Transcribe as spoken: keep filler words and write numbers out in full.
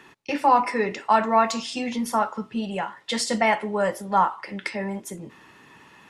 If I could, I'd write a huge encyclopedia just about the words luck and coincidence.